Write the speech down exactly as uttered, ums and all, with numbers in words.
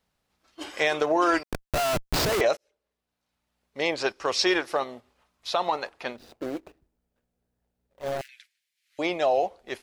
And the word uh, saith means it proceeded from someone that can speak. And we know, if